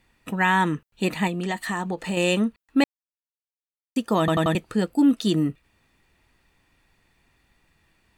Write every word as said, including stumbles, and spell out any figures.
กรัมเฮ็ดให้มีราคาบ่แพงแม้ที่ก่อนเฮ็ดเพื่อกุ้มกิน